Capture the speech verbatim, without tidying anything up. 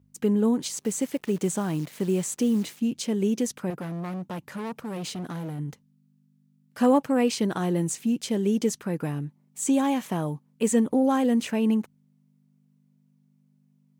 has been launched specifically designed for the esteemed Future Leaders program run by Cooperation Ireland. Cooperation Ireland's Future Leaders program, C I F L, is an all-Ireland training